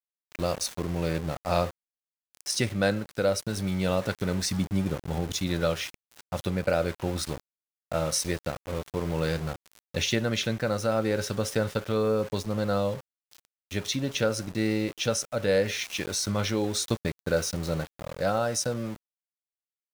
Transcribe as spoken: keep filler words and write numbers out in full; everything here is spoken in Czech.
z Formule jedna. A z těch men, která jsme zmínila, tak to nemusí být nikdo. Mohou přijít další. A v tom je právě kouzlo světa Formule jedna. Ještě jedna myšlenka na závěr. Sebastian Vettel poznamenal, že přijde čas, kdy čas a déšť smažou stopy, které jsem zanechal. Já jsem